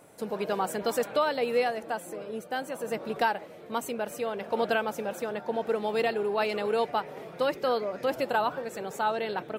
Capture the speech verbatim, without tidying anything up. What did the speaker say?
Un poquito más. Entonces, toda la idea de estas eh, instancias es explicar más inversiones, cómo traer más inversiones, cómo promover al Uruguay en Europa, todo esto, todo este trabajo que se nos abre en las próximas